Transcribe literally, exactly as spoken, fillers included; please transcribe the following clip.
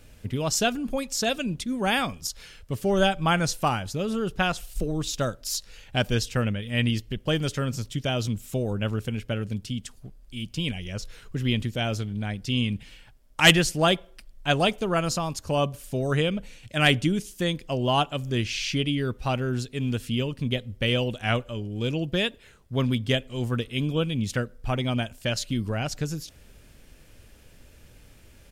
He lost seven point seven in two rounds. Before that, minus five. So those are his past four starts at this tournament. And he's played in this tournament since two thousand four. Never finished better than T eighteen, I guess, which would be in two thousand nineteen. I just like I like the Renaissance Club for him, and I do think a lot of the shittier putters in the field can get bailed out a little bit when we get over to England and you start putting on that fescue grass, because it's